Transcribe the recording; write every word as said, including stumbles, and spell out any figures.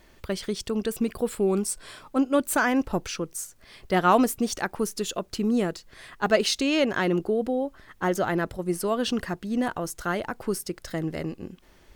Sprechrichtung des Mikrofons und nutze einen Popschutz. Der Raum ist nicht akustisch optimiert, aber ich stehe in einem Gobo, also einer provisorischen Kabine aus drei Akustiktrennwänden.